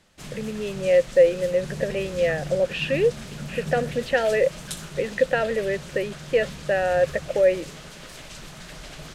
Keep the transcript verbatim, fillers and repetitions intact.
Применение — это именно изготовление лапши. То есть там сначала изготавливается из теста такой